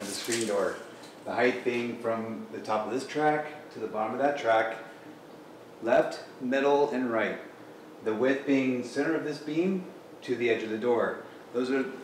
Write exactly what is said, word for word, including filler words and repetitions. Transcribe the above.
The screen door, the height being from the top of this track to the bottom of that track, left, middle, and right. The width being center of this beam to the edge of the door. Those are